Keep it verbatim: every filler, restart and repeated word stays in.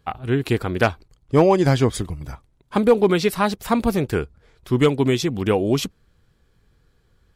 계획합니다. 영원히 다시 없을 겁니다. 한 병 구매 시 사십삼 퍼센트, 두 병 구매 시 무려 오십 퍼센트